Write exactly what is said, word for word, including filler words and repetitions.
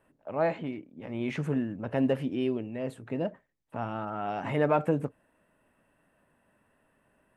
رايح ي- يعني يشوف المكان ده فيه ايه والناس وكده. فهنا بقى ابتدت